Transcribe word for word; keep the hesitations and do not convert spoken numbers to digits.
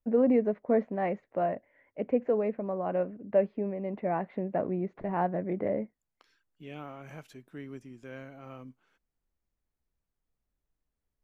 ability is of course nice, but it takes away from a lot of the human interactions that we used to have every day. Yeah, I have to agree with you there. Um,